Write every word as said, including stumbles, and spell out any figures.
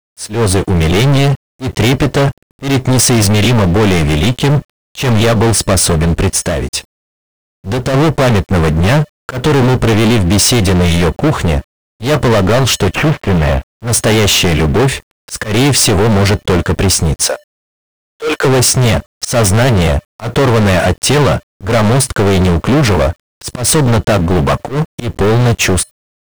слезы умиления и трепета перед несоизмеримо более великим, чем я был способен представить. До того памятного дня, который мы провели в беседе на ее кухне, я полагал, что чувственная, настоящая любовь, скорее всего, может только присниться. Только во сне сознание, оторванное от тела, громоздкого и неуклюжего, способно так глубоко и полно чувствовать.